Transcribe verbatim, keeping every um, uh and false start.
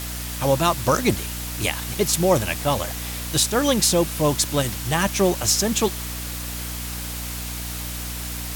How about burgundy? Yeah, it's more than a color. The Sterling soap folks blend natural, essential